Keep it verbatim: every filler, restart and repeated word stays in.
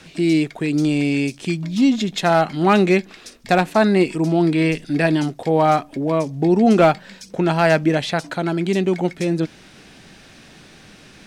Hii kwenye kijiji cha Mwange tarafani Rumonge ndani ya mkoa wa Burunga. Kuna haya bila shaka na mengine ndugu mpenzi.